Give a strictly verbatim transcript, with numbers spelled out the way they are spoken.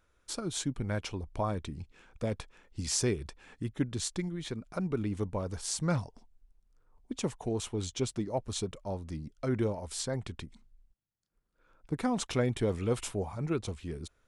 So supernatural a piety that, he said, he could distinguish an unbeliever by the smell, which of course was just the opposite of the odour of sanctity. The Counts claimed to have lived for hundreds of years,